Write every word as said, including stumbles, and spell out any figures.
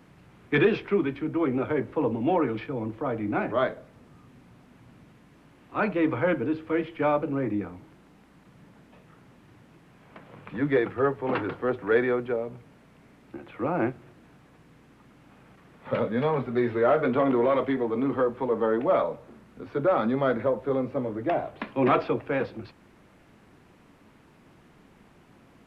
It is true that you're doing the Herb Fuller Memorial Show on Friday night. Right. I gave Herbert his first job in radio. You gave Herb Fuller his first radio job? That's right. Well, you know, Mister Beasley, I've been talking to a lot of people that knew Herb Fuller very well. Uh, sit down. You might help fill in some of the gaps. Oh, not so fast, Mister